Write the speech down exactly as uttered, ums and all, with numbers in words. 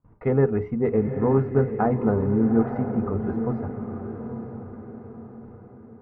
Keller reside en Roosevelt Island en New York City con su esposa.